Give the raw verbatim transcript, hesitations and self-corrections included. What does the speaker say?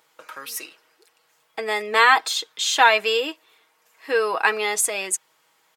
Percy. And then Matt Shivey, who I'm going to say is